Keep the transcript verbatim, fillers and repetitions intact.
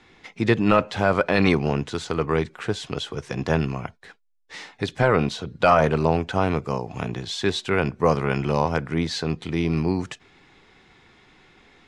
He did not have anyone to celebrate Christmas with in Denmark. His parents had died a long time ago, and his sister and brother-in-law had recently moved